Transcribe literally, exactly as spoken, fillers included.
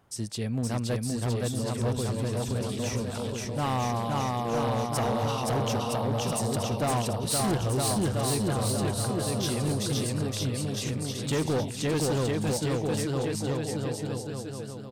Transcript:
是节目，他们在制作的时候会有会会提出那那找找找找找找到适合适合这个这个节目节目节目节目结果结果结果结果结果结果